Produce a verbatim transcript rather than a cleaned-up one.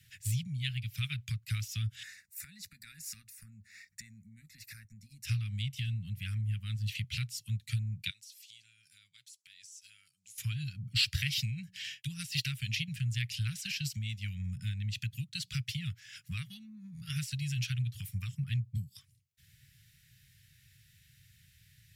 siebenjährige Fahrradpodcaster, völlig begeistert von den Möglichkeiten digitaler Medien und wir haben hier wahnsinnig viel Platz und können ganz viel äh, Webspace äh, voll sprechen. Du hast dich dafür entschieden für ein sehr klassisches Medium, äh, nämlich bedrucktes Papier. Warum hast du diese Entscheidung getroffen? Warum ein Buch?